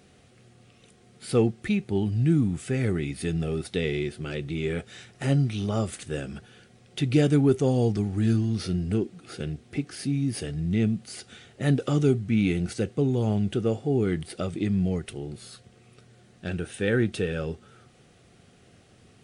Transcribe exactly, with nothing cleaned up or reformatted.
So people knew fairies in those days, my dear, and loved them, together with all the ryls and knooks and pixies and nymphs and other beings that belong to the hordes of immortals. And a fairy tale